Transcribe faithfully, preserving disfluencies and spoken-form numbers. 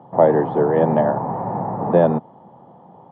fighters that are in there, then